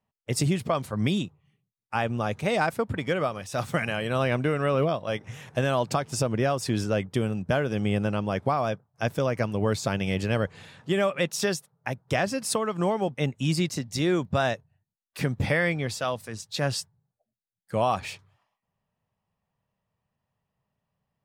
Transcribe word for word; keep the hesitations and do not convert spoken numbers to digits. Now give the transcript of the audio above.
it's a huge problem for me. I'm like, hey, I feel pretty good about myself right now. You know, like I'm doing really well. Like, and then I'll talk to somebody else who's like doing better than me. And then I'm like, wow, I, I feel like I'm the worst signing agent ever. You know, it's just, I guess it's sort of normal and easy to do, but comparing yourself is just, gosh.